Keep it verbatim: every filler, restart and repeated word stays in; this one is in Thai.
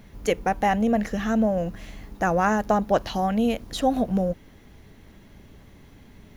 เจ็บแป๊บๆนี่มันคือห้าโมงแต่ว่าตอนปวดท้องนี่ช่วงหกโมง